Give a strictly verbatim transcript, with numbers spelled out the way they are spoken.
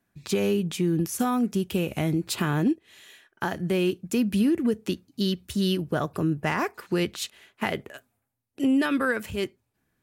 Jae Jun Song, D K N Chan. Uh, they debuted with the E P Welcome Back, which had a number of hit